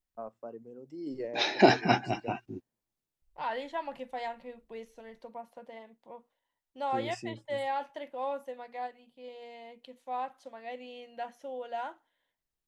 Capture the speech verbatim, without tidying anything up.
a fare melodie, a comporre musica. Ah, diciamo che fai anche questo nel tuo passatempo. No, Sì, io sì, sì. invece altre cose magari che, che faccio, magari da sola,